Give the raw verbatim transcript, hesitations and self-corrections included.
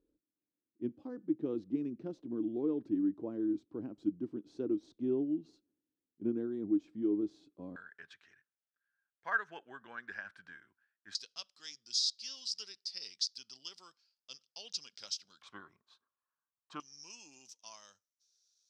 in part because gaining customer loyalty requires perhaps a different set of skills in an area in which few of us are educated. Part of what we're going to have to do is to upgrade the skills that it takes to deliver an ultimate customer experience, to move our